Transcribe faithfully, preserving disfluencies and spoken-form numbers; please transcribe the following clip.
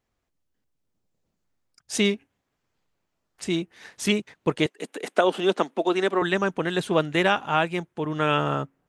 Sí, sí, sí, porque est- Estados Unidos tampoco tiene problema en ponerle su bandera a alguien por una